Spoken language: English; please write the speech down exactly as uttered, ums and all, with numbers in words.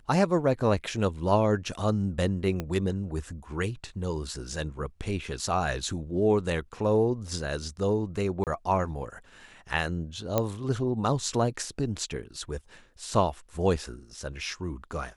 I have a recollection of large, unbending women with great noses and rapacious eyes who wore their clothes as though they were armor, and of little mouse-like spinsters with soft voices and a shrewd glance.